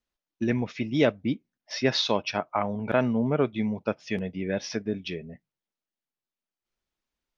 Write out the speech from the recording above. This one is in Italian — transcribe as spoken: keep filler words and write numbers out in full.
L'emofilia B si associa a un gran numero di mutazioni diverse del gene.